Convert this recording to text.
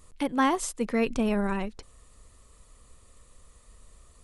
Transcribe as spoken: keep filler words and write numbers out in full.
At last the great day arrived.